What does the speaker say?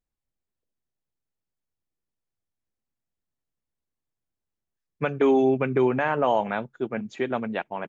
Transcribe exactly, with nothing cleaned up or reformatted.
มันดูมันดูน่าลองนะคือมันชีวิตเรามันอยากลองอะไร